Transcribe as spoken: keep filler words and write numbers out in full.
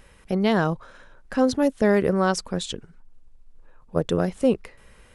And now comes my third and last question. What do I think?